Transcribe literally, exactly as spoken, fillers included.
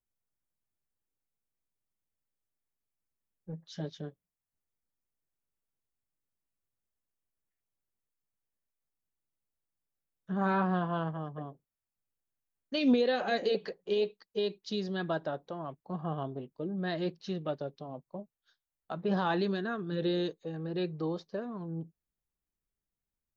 अच्छा अच्छा। हाँ हाँ हाँ हाँ हाँ। नहीं मेरा अ, एक एक एक चीज मैं बताता हूँ आपको। हाँ हाँ बिल्कुल, मैं एक चीज बताता हूँ आपको। अभी हाल ही में ना मेरे अ, मेरे एक दोस्त है,